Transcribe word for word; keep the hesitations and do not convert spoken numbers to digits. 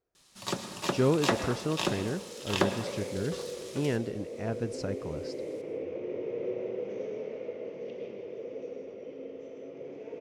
Joe is a personal trainer, a registered nurse, and an avid cyclist.